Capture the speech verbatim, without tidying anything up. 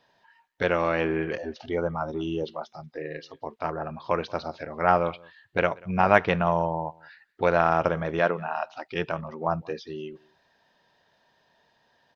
pero el, el frío de Madrid es bastante soportable. A lo mejor estás a cero grados, pero nada que no pueda remediar una chaqueta, unos guantes y